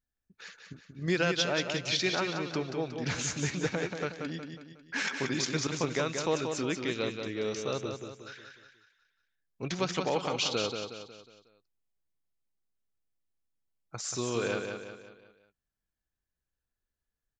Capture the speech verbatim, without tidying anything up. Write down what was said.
Miraj, Ike, die stehen alle nur dumm rum, die lassen den da einfach liegen. Und ich bin so von ganz vorne zurückgerannt, Digga, was war das? Und du warst, glaub ich, auch am Start. Ach so, ja.